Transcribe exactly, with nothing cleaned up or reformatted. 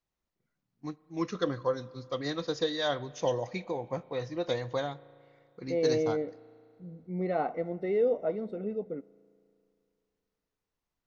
Mu- mucho que mejor. Entonces también no sé si hay algún zoológico o cosas por decirlo, también fuera, fuera interesante. Eh, Mira, en Montevideo hay un zoológico, pero